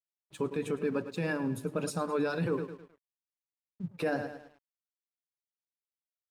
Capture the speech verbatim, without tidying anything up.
छोटे छोटे बच्चे हैं उनसे परेशान हो जा रहे हो क्या?